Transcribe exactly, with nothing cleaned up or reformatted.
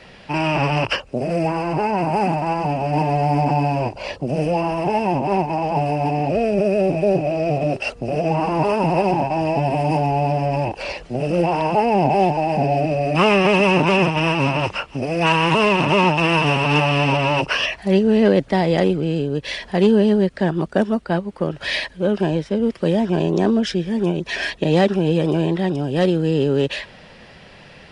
Ari wewe taya ari wewe ari wewe kama kama kabukono wewe yeseru twa yanyoye nyamushi yanyoye yanyoye yanyoye ndanyoye ari wewe